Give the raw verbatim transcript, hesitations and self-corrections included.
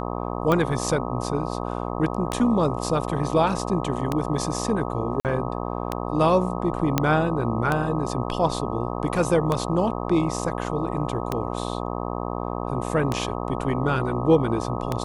One of his sentences, written two months after his last interview with Missus Sinico, read, "Love between man and man is impossible because there must not be sexual intercourse, and friendship between man and woman is impossible